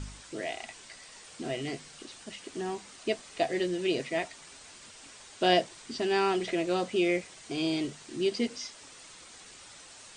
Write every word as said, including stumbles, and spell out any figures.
track. No, I didn't. Just pushed it. No. Yep, got rid of the video track. But, so now I'm just going to go up here and mute it.